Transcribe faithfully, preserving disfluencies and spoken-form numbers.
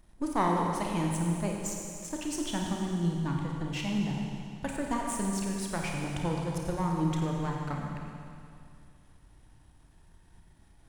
Withal, it was a handsome face, such as a gentleman need not have been ashamed of, but for that sinister expression that told of its belonging to a blackguard.